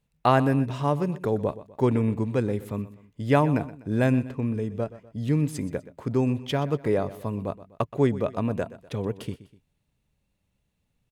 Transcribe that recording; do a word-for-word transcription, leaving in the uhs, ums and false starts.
ꯑꯥꯅꯟꯗ ꯚꯋꯟ ꯀꯧꯕ ꯀꯣꯅꯨꯡꯒꯨꯝꯕ ꯂꯩꯐꯝ ꯌꯥꯎꯅ ꯂꯟ ꯊꯨꯝ ꯂꯩꯕ ꯌꯨꯝꯁꯤꯡꯗ ꯈꯨꯗꯣꯡꯆꯥꯕ ꯀꯌꯥ ꯐꯪꯕ ꯑꯀꯣꯏꯕ ꯑꯃꯗ ꯆꯥꯎꯔꯛꯈꯤ꯫